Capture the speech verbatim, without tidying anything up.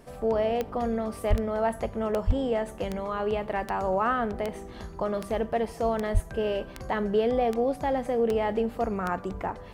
fue conocer nuevas tecnologías que no había tratado antes, conocer personas que también les gusta la seguridad informática